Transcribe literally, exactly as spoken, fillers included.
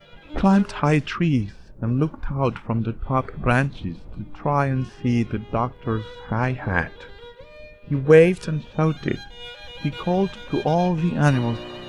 climbed high trees and looked out from the top branches to try and see the doctor's high hat. He waved and shouted. He called to all the animals